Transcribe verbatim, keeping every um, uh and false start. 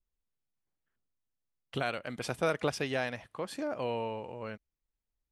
Claro, ¿empezaste a dar clase ya en Escocia o, o en...